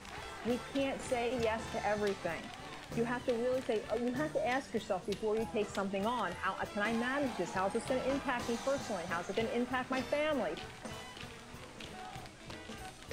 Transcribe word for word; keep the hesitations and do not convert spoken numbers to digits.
We can't say yes to everything. You have to really say, you have to ask yourself before you take something on, how can I manage this? How is this going to impact me personally? How is it going to impact my family?